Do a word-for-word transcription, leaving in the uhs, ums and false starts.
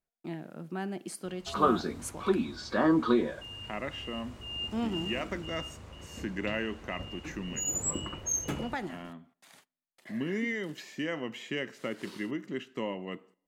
В мене історична сводка. Хорошо. Угу. Я тогда сыграю карту чумы. Ну, понятно. Мы все вообще, кстати, привыкли, что вот